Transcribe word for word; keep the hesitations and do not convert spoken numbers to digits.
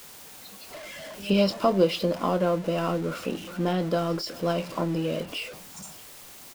He has published an autobiography, "Mad Dog's Life on the Edge".